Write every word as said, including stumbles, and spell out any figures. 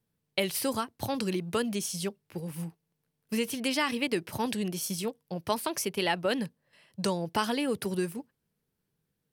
Elle saura prendre les bonnes décisions pour vous. Vous est-il déjà arrivé de prendre une décision en pensant que c'était la bonne, d'en parler autour de vous